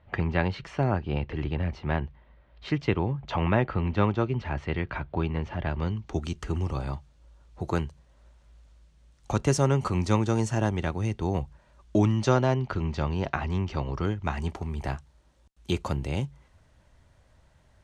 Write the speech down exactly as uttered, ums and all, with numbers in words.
굉장히 식상하게 들리긴 하지만 실제로 정말 긍정적인 자세를 갖고 있는 사람은 보기 드물어요. 혹은 겉에서는 긍정적인 사람이라고 해도 온전한 긍정이 아닌 경우를 많이 봅니다. 예컨대